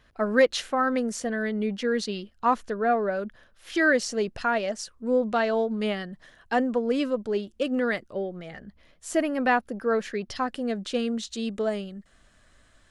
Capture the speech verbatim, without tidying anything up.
a rich farming center in New Jersey, off the railroad, furiously pious, ruled by old men, unbelievably ignorant old men, sitting about the grocery talking of James G. Blaine.